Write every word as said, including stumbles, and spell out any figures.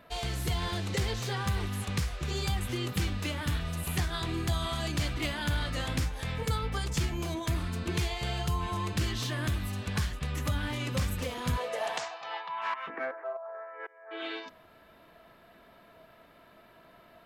Нельзя дышать, если тебя со мной нет рядом. Но почему не убежать от твоего взгляда?